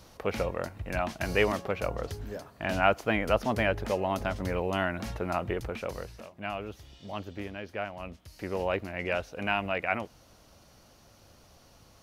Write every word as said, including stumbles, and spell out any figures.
pushover, you know, and they weren't pushovers. Yeah. And that's thing. That's one thing that took a long time for me to learn, to not be a pushover. So now I just wanted to be a nice guy. I wanted people to like me, I guess. And now I'm like, I don't.